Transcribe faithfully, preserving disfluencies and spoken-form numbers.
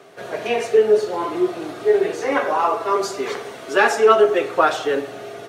I can't spin this while I'm moving. Give an example how it comes to you. Because that's the other big question.